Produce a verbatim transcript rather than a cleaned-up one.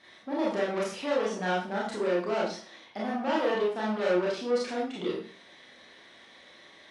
One of them was careless enough not to wear gloves, and I'm bothered if I know what he was trying to do.